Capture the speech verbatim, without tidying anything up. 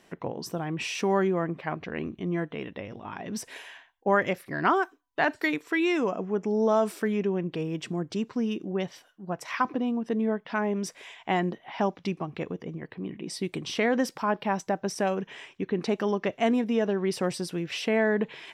obstacles that I'm sure you're encountering in your day-to-day lives. Or if you're not, that's great for you. I would love for you to engage more deeply with what's happening with the New York Times and help debunk it within your community. So you can share this podcast episode. You can take a look at any of the other resources we've shared.